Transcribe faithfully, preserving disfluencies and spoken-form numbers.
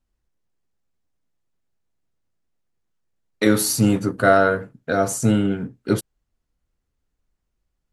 Eu sinto, cara, é assim, eu